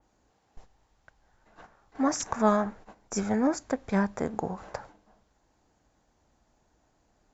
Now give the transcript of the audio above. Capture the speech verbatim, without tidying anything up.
москва девяносто пятый год